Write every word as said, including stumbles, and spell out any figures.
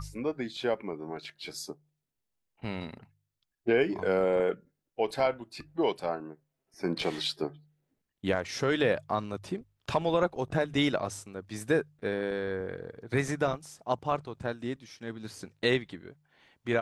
aslında da hiç yapmadım açıkçası. Hmm. Şey, e, otel butik bir otel mi senin çalıştığın? Ya şöyle anlatayım. Tam olarak otel değil aslında. Bizde eee rezidans, apart otel diye düşünebilirsin. Ev gibi. Bir